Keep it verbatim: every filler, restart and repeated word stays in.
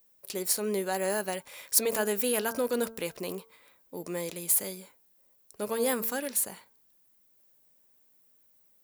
Ett liv som nu är över, som inte hade velat någon upprepning, omöjlig i sig. Någon jämförelse.